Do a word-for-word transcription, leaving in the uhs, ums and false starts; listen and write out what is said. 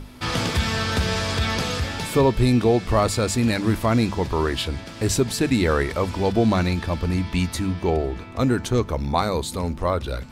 Philippine Gold Processing and Refining Corporation, a subsidiary of global mining company B two Gold, undertook a milestone project